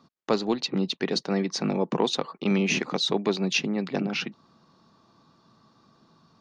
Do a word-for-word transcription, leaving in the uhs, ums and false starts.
Позвольте мне теперь остановиться на вопросах, имеющих особое значение для нашей